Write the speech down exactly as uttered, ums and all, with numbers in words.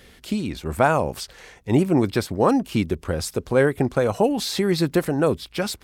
keys or valves. And even with just one key depressed, the player can play a whole series of different notes just